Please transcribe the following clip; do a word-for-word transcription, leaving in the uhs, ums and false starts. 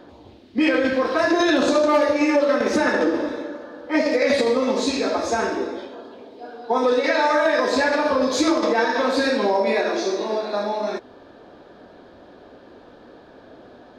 Mira, lo importante de nosotros es ir organizándonos, es que eso no nos siga pasando. Cuando llega la hora de negociar la producción, ya entonces, no, mira, nosotros estamos...